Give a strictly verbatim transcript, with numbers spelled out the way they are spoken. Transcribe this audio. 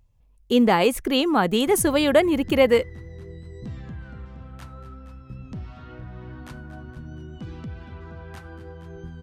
இந்த ஐஸ்கிரீம் அதீத சுவையுடன் இருக்கிறது.